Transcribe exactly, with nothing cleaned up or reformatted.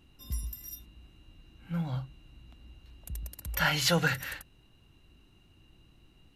ノア、大丈夫。